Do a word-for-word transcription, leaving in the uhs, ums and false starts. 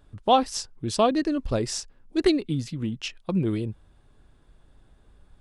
Weiss resided in a place within easy reach of Muin.